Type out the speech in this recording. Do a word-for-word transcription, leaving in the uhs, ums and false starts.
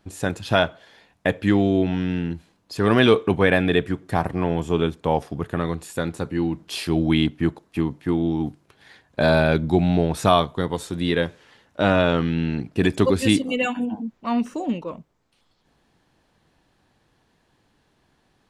Nel senso, cioè, è più... mh, secondo me lo, lo puoi rendere più carnoso del tofu perché ha una consistenza più chewy, più, più, più eh, gommosa, come posso dire. Ehm, che detto Un po' più così, simile a un, a un fungo.